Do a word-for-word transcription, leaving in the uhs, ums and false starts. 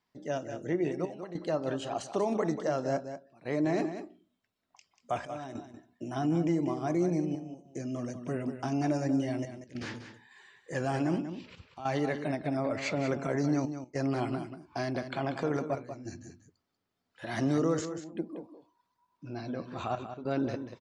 പഠിക്കാതെ ഒരു വേദവും പഠിക്കാതെ ഒരു ശാസ്ത്രവും പഠിക്കാതെ പറയണേ ഭഗവാൻ നന്ദി മാറി നിന്നു എന്നുള്ള എപ്പോഴും അങ്ങനെ തന്നെയാണ്. ഏതാനും ആയിരക്കണക്കിന് വർഷങ്ങൾ കഴിഞ്ഞു എന്നാണ് അതിൻ്റെ കണക്കുകൾ പറയുന്നത്. ഒരു അഞ്ഞൂറ് വർഷം എന്നാലും മഹാത്ഭുതമല്ലേ.